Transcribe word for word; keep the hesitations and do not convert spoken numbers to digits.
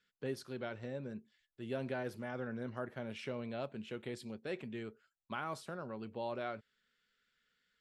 basically about him and the young guys, Mathern and Nembhard, kind of showing up and showcasing what they can do. Miles Turner really balled out.